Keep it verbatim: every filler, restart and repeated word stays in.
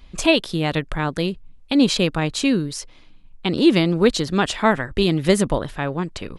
Take," he added proudly, "any shape I choose, and even, which is much harder, be invisible if I want to."